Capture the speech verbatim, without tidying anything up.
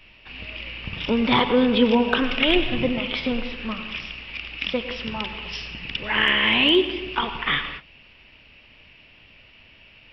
And that means you won't complain for the next six months. Six months. Right? Oh, ow.